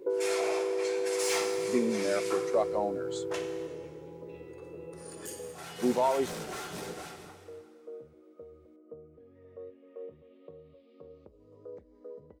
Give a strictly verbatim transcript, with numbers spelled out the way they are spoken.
being there for truck owners. We've always